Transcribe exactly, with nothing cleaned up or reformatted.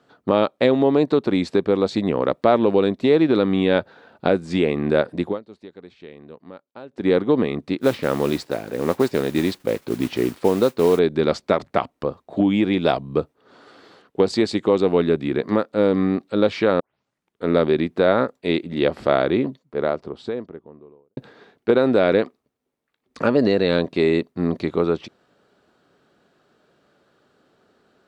Ma è un momento triste per la signora. Parlo volentieri della mia azienda, di quanto stia crescendo, ma altri argomenti lasciamoli stare. È una questione di rispetto, dice il fondatore della startup Quirilab. Qualsiasi cosa voglia dire, ma um, lasciamo la verità e gli affari, peraltro sempre con dolore, per andare a vedere anche mh, che cosa ci